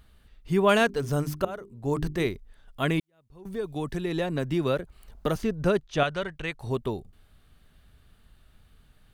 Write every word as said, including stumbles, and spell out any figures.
हिवाळ्यात झंस्कार गोठते आणि या भव्य गोठलेल्या नदीवर प्रसिद्ध चादर ट्रेक होतो.